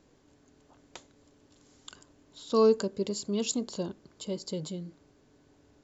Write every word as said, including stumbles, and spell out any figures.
сойка пересмешница часть один